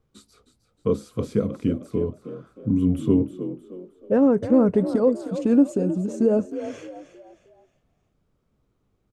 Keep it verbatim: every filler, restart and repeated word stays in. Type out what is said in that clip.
was, was hier abgeht, so und so. Und so. Ja, klar, denke ich auch. Ich verstehe das ja. Also, das ist ja